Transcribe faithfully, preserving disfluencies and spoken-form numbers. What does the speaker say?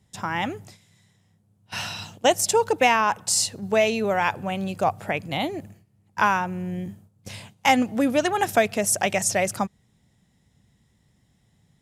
time. Let's talk about where you were at when you got pregnant. Um, and we really want to focus, I guess, today's conversation